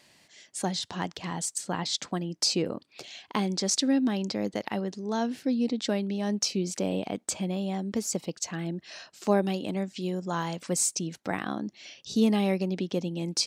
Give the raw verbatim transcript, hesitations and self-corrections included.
slash podcast slash twenty-two. And just a reminder that I would love for you to join me on Tuesday at ten a.m. Pacific time for my interview live with Steve Brown. He and I are going to be getting into